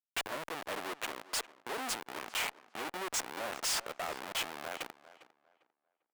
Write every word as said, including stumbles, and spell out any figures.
Malcolm Edward James. What is rich? Maybe it's less about reaching